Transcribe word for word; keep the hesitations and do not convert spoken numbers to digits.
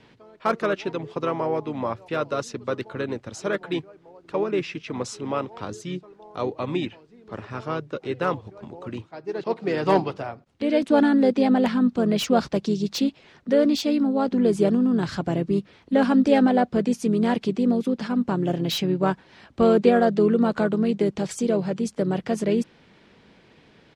هر کله چې د مخدره موادو مافیا داسې بدې کړنې ترسره کړي، کولی شي چې مسلمان قاضي او امیر پر هغه د اعدام حکم وکړي. حکم اعدام وته. ډېری ځوانان له دې امله هم په نشو اخته کېږي چې د نشهیي موادو له زیانونو نه خبره وي. له همدې امله په دې سیمینار کې دې موضوع ته هم پاملرنه شوې وه. په دې اړه د علومو اکاډمۍ د تفسیر او حدیث د مرکز رئیس